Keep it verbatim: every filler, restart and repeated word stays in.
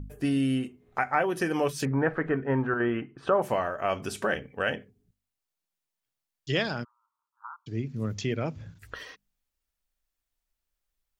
the I would say the most significant injury so far of the spring, right? Yeah. You want to tee it up?